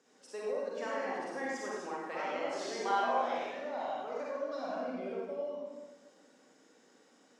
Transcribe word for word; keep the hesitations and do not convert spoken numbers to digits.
So they wore the giant. It's very Swiss morphic. It's lovely. Yeah, like, isn't that honey beautiful?